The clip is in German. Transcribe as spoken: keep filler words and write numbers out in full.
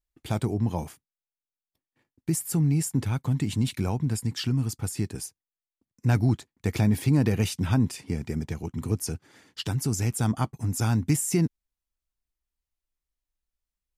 Platte oben rauf. Bis zum nächsten Tag konnte ich nicht glauben, dass nichts Schlimmeres passiert ist. Na gut, der kleine Finger der rechten Hand, hier der mit der roten Grütze, stand so seltsam ab und sah ein bisschen